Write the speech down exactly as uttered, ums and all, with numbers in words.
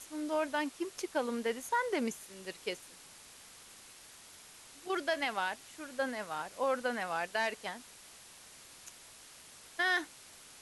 Aslında oradan kim çıkalım dedi. Sen demişsindir kesin. Burada ne var? Şurada ne var? Orada ne var derken. Heh,